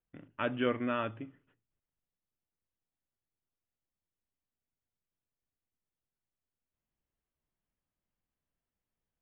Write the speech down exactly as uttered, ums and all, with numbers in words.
aggiornati.